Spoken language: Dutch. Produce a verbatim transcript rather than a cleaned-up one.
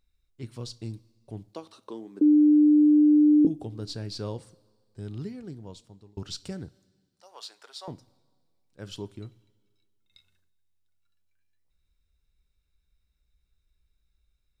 Ik was in contact gekomen met ook omdat zij zelf de leerling was van Dolores Cannon. Dat was interessant. Even een slokje hoor.